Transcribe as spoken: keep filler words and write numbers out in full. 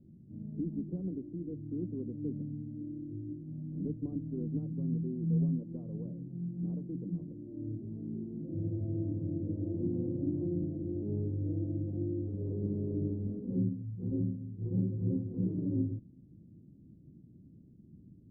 He's determined to see this through to a decision. And this monster is not going to be the one that got away. Not if he can help it.